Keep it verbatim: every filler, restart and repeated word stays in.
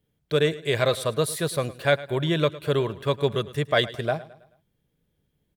ରେ ଏହାର ସଦସ୍ୟ ସଂଖ୍ୟା କୋଡ଼ିଏ ଲକ୍ଷରୁ ଊର୍ଦ୍ଧ୍ବକୁ ବୃଦ୍ଧି ପାଇଥିଲା ।